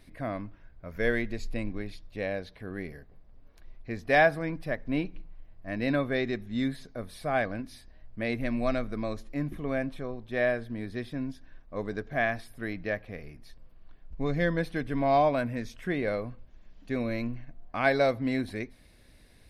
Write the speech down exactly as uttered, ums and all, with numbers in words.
become a very distinguished jazz career. His dazzling technique and innovative use of silence made him one of the most influential jazz musicians over the past three decades. We'll hear Mister Jamal and his trio doing I Love Music